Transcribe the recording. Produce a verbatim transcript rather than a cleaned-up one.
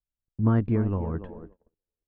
My dear Lord,